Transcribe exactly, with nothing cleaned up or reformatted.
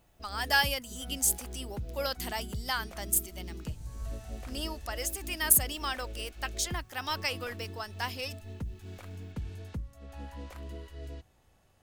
ಆದಾಯದ ಈಗಿನ ಸ್ಥಿತಿ ಒಪ್ಕೊಳ್ಳೋ ಥರ ಇಲ್ಲ ಅಂತ ಅನ್ಸ್ತಿದೆ ನಮ್ಗೆ. ನೀವು ಪರಿಸ್ಥಿತಿನ ಸರಿ ಮಾಡೋಕೆ ತಕ್ಷಣ ಕ್ರಮ ಕೈಗೊಳ್ಬೇಕು ಅಂತ ಹೇಳ್